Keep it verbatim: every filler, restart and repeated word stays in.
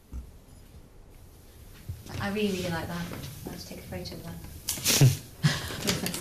I really, really like that. I'll just take a photo of that.